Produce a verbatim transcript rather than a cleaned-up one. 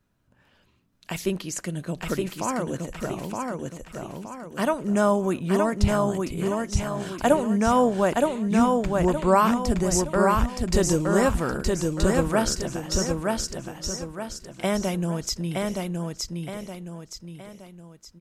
I think he's going to go pretty far with it, pretty far with it, though. I don't know what your talent is. Your talent. I don't know what. I don't know what we're brought to this earth to deliver to to the rest of us, to the rest of us, to the rest of us. And I know it's needed. And I know it's needed. And I know it's needed. And I know it's needed.